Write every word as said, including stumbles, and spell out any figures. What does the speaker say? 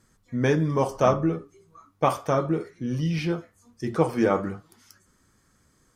Maine mortable, partable, lige et corvéable.